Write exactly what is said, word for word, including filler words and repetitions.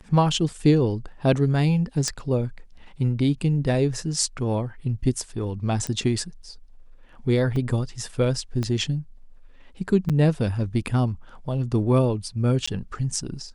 If Marshall Field had remained as clerk in Deacon Davis's store in Pittsfield, Massachusetts, where he got his first position, he could never have become one of the world's merchant princes.